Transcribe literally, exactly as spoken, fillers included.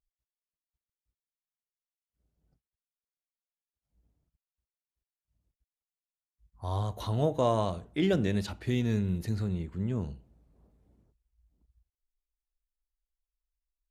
아, 광어가 일 년 내내 잡혀 있는 생선이군요.